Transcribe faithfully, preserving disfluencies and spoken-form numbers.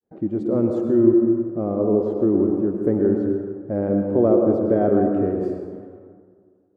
You just unscrew uh, a little screw with your fingers and pull out this battery case.